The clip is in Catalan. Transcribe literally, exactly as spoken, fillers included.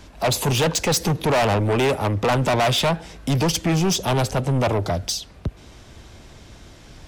Els forjats que estructuraven el molí en planta baixa i dos pisos han estat enderrocats.